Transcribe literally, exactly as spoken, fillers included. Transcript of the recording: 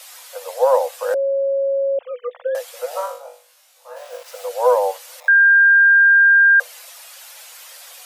in the world for every the nine planets in the world.